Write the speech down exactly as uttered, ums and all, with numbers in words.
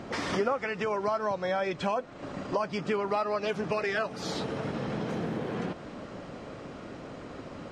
You're not going to do a runner on me, are you, Todd? Like you do a runner on everybody else.